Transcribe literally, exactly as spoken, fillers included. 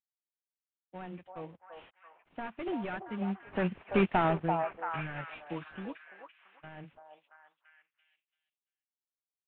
Wonderful. So I've been a yachting since two thousand fourteen, and